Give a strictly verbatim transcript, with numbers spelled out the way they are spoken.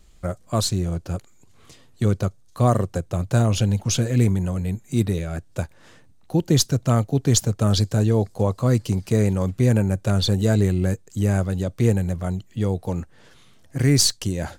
asioita, joita kartetaan. Tämä on se, niin kuin se eliminoinnin idea, että kutistetaan, kutistetaan sitä joukkoa kaikin keinoin, pienennetään sen jäljelle jäävän ja pienenevän joukon riskiä